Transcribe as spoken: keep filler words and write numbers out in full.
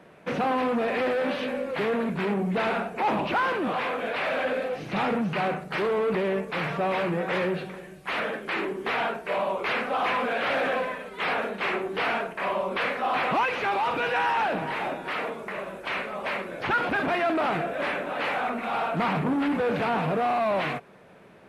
سان عشق دل گوید محکم سر زد گل انسان عشق های جواب بده سبت پیامبر محبوب زهرا